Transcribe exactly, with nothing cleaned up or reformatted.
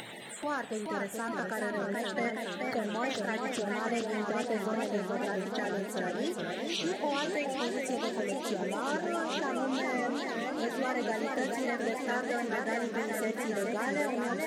Foarte interesantă, care reunește cămăși tradiționale din toate zonele geografice ale țării și o altă expoziție de colecționar, și anume Ziua Egalității reflectată în medalii din secții regale,